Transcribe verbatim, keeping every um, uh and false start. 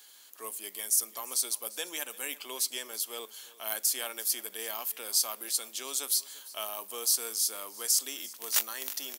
trophy against Saint Thomas's. But then we had a very close game as well uh, at C R N F C the day after, Sabir Saint Joseph's uh, versus uh, Wesley. It was nineteen